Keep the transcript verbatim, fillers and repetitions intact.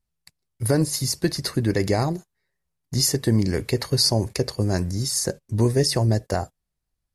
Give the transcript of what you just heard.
vingt-six petite Rue de la Garde, dix-sept mille quatre cent quatre-vingt-dix Beauvais-sur-Matha